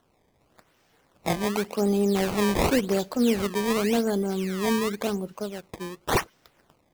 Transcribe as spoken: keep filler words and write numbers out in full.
avuga ukuntu nyuma ya Jenoside yakomeje guhura n'abantu bamubona urwango rw'Abatutsi